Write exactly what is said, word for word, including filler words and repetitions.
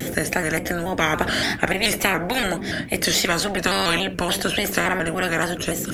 quest'estate eletta il nuovo papa, aprivi Star, boom, e ti usciva subito il post su Instagram di quello che era successo.